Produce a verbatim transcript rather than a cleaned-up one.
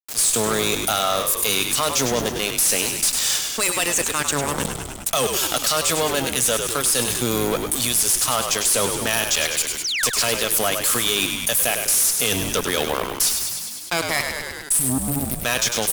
The story of a conjure woman named Saint. Wait, what is a conjure woman? Oh, a conjure woman is a person who uses conjure, so magic, to kind of like create effects in the real world. Okay. Magical